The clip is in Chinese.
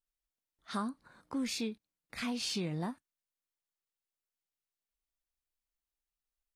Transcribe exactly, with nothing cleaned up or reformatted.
好，故事开始了。